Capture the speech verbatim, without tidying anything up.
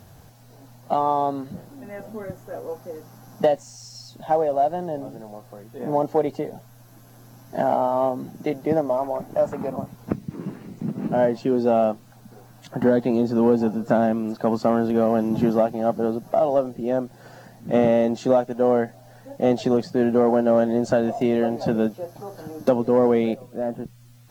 Um, and that's where it's that located? That's Highway eleven and, eleven and one forty-two. And one forty-two. Um, dude, do the mom one. That was a good one. All right, she was uh, directing Into the Woods at the time, a couple summers ago, and she was locking up. It was about eleven p m, and she locked the door, and she looks through the door window and inside the theater into the double doorway. The entrance